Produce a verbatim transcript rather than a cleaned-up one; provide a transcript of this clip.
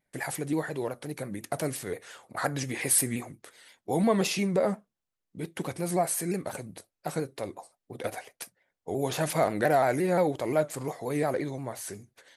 في الحفله دي واحد ورا التاني كان بيتقتل في، ومحدش بيحس بيهم. وهم ماشيين بقى، بنته كانت نازله على السلم، اخد اخدت طلقه واتقتلت. هو شافها قام جرى عليها وطلعت في الروح وهي على ايده هم على السلم.